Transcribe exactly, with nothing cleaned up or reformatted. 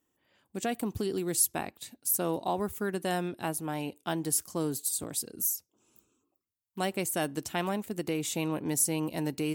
which I completely respect, so I'll refer to them as my undisclosed sources. Like I said, the timeline for the day Shane went missing and the days